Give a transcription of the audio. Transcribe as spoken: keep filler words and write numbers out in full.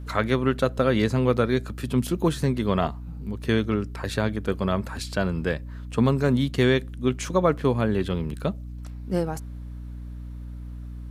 가계부를 짰다가 예상과 다르게 급히 좀 쓸 곳이 생기거나 뭐 계획을 다시 하게 되거나 하면 다시 짜는데 조만간 이 계획을 추가 발표할 예정입니까? 네, 맞습니다.